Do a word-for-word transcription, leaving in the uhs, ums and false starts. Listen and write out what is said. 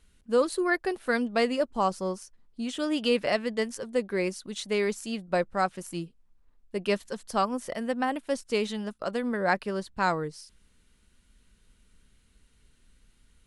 Those who were confirmed by the apostles usually gave evidence of the grace which they received by prophecy, the gift of tongues, and the manifestation of other miraculous powers.